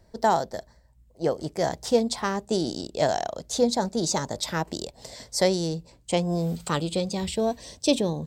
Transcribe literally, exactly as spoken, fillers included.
到的有一个天差地呃天上地下的差别，所以专法律专家说，这种